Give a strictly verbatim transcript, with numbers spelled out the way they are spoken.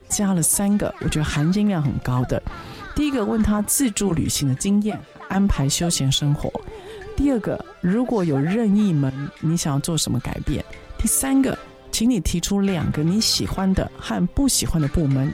加了三个我觉得含金量很高的。第一个问他自助旅行的经验，安排休闲生活。第二个，如果有任意门你想要做什么改变。第三个，请你提出两个你喜欢的和不喜欢的部门，